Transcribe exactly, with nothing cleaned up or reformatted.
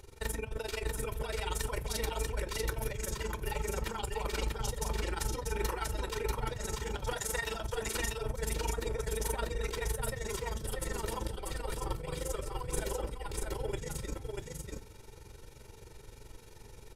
You know the niggas in the play, I swipe shit, I swear shit, I'm making I'm black and I'm proud, I'm beat, I'm fucking, and I threw to the crowd, and I threw the crowd, and I tried to stand up, tried to stand up, where they go, my niggas in the crowd, and they can't stop, and they can't stop, and I'm talking, I'm talking, I'm talking, I'm talking, I'm talking, I'm talking, I'm talking, I'm talking, I'm talking, I'm talking, I'm talking,